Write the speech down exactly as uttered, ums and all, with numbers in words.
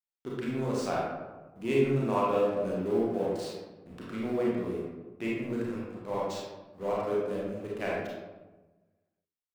To Pino aside, gave him an order in a low voice, and Peppino went away, taking with him the thoughts brought with them in the carriage.